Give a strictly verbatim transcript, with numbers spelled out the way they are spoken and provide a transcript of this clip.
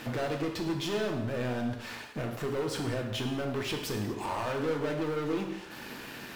I've got to get to the gym, and, and for those who have gym memberships and you are there regularly,